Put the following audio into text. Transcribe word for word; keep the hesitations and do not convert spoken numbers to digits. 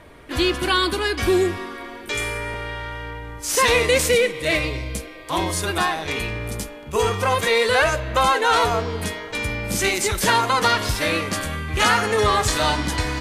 D'y prendre goût, c'est décidé, on se marie pour trouver le bonhomme. C'est sûr que ça va marcher, car nous en sommes